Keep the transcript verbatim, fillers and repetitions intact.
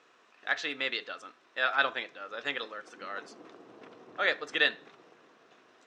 Actually, maybe it doesn't. Yeah, I don't think it does. I think it alerts the guards. Okay, let's get in.